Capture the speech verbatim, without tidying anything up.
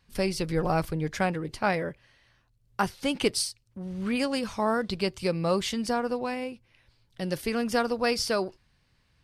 phase of your life when you're trying to retire, I think it's really hard to get the emotions out of the way and the feelings out of the way. So